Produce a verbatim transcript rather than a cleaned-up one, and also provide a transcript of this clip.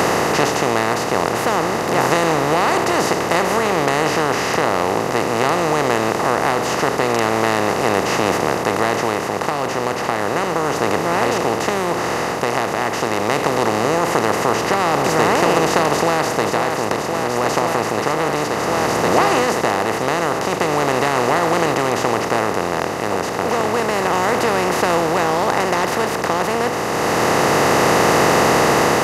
just too masculine. Some, yeah. Then why does every measure show that young women are outstripping young men in achievement? They graduate from college in much higher numbers, they get to right. high school too, they have actually, they make a little more for their first jobs, right. they kill themselves less, they die from less often from the drug abuse, they less. Why is that? If men are keeping women down, why are women doing so much better than men in this country? Well, women are doing so well, and that's what's causing the